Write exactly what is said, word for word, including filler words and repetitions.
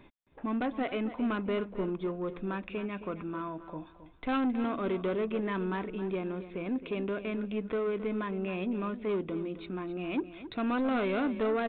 Mombasa en kuma ber kuom jowuoth ma Kenya kod maoko. Taondno oridore gi nam mar Indian Ocean kendo en gi dho wedhe mang'eny ma oseyudo mich mang'eny, to moloyo dho